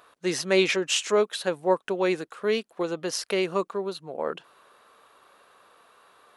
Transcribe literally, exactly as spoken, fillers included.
These measured strokes have worked away the creek where the Biscay hooker was moored.